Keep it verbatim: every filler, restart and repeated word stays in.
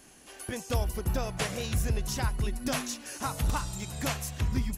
Bent off a dub, the haze and the chocolate Dutch. I pop your guts, leave you